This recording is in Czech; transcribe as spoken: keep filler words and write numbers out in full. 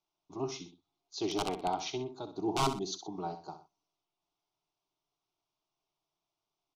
Vloží, sežere Dášeňka druhou misku mléka.